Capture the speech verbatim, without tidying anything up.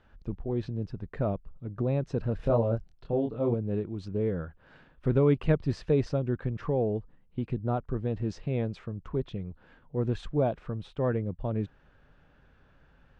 the poison into the cup, a glance at Hafela told Owen that it was there. For though he kept his face under control, he could not prevent his hands from twitching, or the sweat from starting upon his